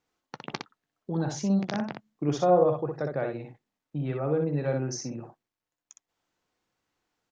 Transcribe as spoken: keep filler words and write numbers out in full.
Una cinta cruzaba bajo esta calle y llevaba el mineral al silo.